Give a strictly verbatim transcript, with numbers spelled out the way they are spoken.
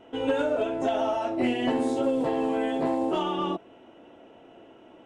The dark and so